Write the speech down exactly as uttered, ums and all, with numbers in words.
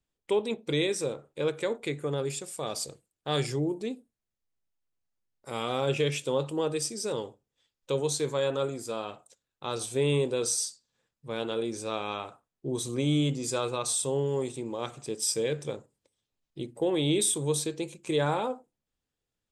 Toda empresa, ela quer o quê que o analista faça? Ajude a gestão a tomar decisão. Então você vai analisar as vendas, vai analisar os leads, as ações de marketing, etcétera. E com isso você tem que criar